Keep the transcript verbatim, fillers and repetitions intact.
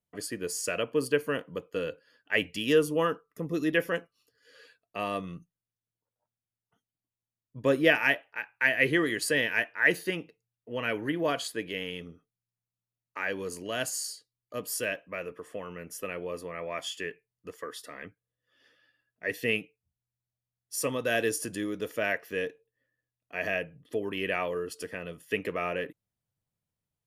obviously the setup was different, but the ideas weren't completely different. Um, but yeah, I, I, I hear what you're saying. I, I think when I rewatched the game, I was less upset by the performance than I was when I watched it the first time. I think some of that is to do with the fact that I had forty-eight hours to kind of think about it.